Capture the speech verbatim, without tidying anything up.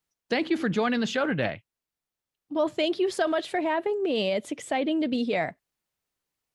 thank you for joining the show today. Well, thank you so much for having me. It's exciting to be here.